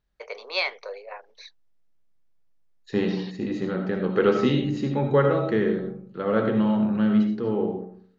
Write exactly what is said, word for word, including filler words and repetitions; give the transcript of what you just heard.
entretenimiento, digamos. Sí, sí, sí lo entiendo. Pero sí, sí concuerdo que la verdad que no, no he visto.